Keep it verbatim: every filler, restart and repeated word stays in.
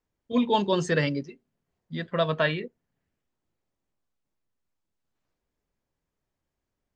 फूल कौन कौन से रहेंगे जी, ये थोड़ा बताइए।